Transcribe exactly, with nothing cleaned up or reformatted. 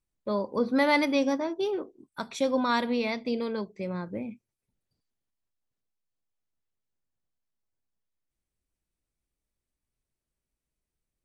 तो उसमें मैंने देखा था कि अक्षय कुमार भी है, तीनों लोग थे वहां पे।